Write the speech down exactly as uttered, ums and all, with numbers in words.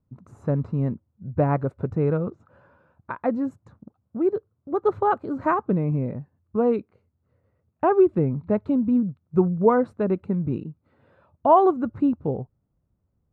sentient bag of potatoes. I, I just, we, what the fuck is happening here? Like, everything that can be the worst that it can be. All of the people